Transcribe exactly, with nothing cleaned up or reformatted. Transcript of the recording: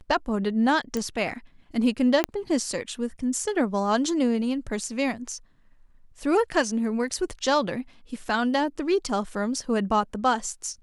Beppo did not despair, and he conducted his search with considerable ingenuity and perseverance. Through a cousin who works with Gelder, he found out the retail firms who had bought the busts.